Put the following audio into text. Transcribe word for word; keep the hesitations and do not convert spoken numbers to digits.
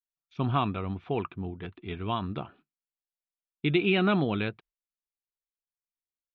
som handlar om folkmordet i Rwanda. I det ena målet